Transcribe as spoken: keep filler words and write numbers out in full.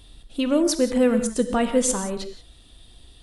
He rose with her and stood by her side.